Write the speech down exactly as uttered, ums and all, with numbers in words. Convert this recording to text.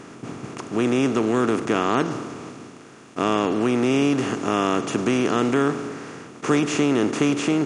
We need the Word of God. Uh, we need uh, to be under preaching and teaching